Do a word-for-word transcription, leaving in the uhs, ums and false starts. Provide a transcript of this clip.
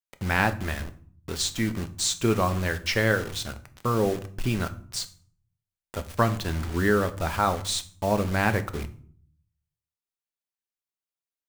Madmen, the students stood on their chairs and hurled peanuts. The front and rear of the house automatically